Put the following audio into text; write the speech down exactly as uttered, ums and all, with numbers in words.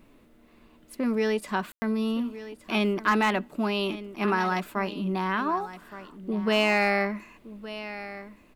It's been really tough for me, really tough and for I'm me. At a point and in my life right now, my life right now where where